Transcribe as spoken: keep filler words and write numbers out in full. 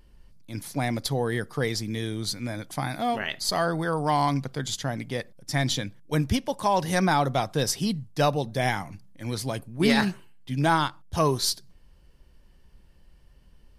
inflammatory or crazy news, and then it find oh right. sorry, we were wrong, but they're just trying to get attention. When people called him out about this, he doubled down and was like, we yeah. do not post